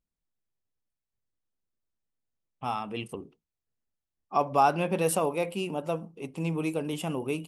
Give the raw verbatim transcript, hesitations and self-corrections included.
हाँ बिल्कुल। अब बाद में फिर ऐसा हो गया कि मतलब इतनी बुरी कंडीशन हो गई